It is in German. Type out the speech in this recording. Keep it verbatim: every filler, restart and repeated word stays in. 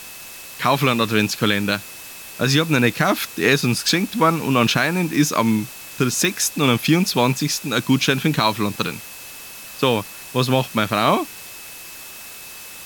Kaufland Adventskalender. Also ich habe ihn noch nicht gekauft, er ist uns geschenkt worden und anscheinend ist am sechsten und am vierundzwanzigsten ein Gutschein für den Kaufland drin. So, was macht meine Frau?